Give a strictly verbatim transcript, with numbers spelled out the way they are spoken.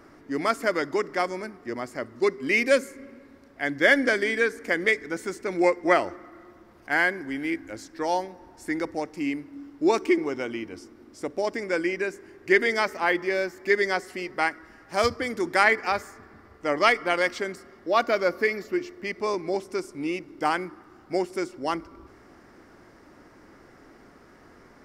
You must have a good government, you must have good leaders, and then the leaders can make the system work well. And we need a strong Singapore team working with the leaders, supporting the leaders, giving us ideas, giving us feedback, helping to guide us the right directions. What are the things which people mostest need done, mostest want